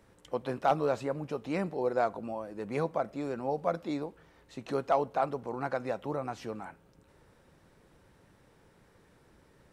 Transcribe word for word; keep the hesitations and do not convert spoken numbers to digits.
ostentando de hacía mucho tiempo, ¿verdad?, como de viejo partido y de nuevo partido, Siquio está optando por una candidatura nacional.